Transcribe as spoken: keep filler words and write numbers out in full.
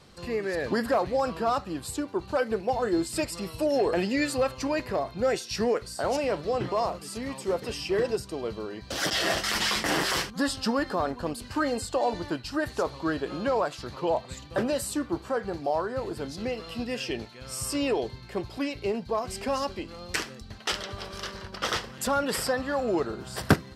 came in. We've got one copy of Super Pregnant Mario sixty-four and a used left Joy-Con. Nice choice. I only have one box, so you two have to share this delivery. This Joy-Con comes pre-installed with a drift upgrade at no extra cost. And this Super Pregnant Mario is a mint condition, sealed, complete in-box copy. Time to send your orders.